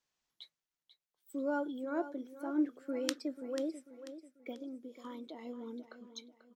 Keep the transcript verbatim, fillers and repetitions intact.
Throughout Europe and found creative ways of getting behind iron coating.